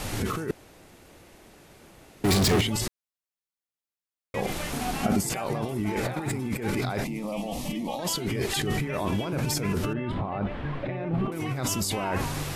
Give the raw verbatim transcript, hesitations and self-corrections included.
presentations. At the scout level, you get everything you get at the I P A level. You also get to appear on one episode of the Brews Pod, and when we have some swag,